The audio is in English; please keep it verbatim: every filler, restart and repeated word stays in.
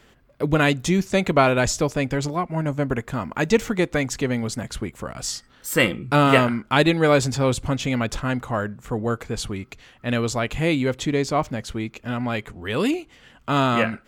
when I do think about it, I still think there's a lot more November to come. I did forget Thanksgiving was next week for us. Same. Um, yeah. I didn't realize until I was punching in my time card for work this week, and it was like, hey, you have two days off next week. And I'm like, really? Um, yeah.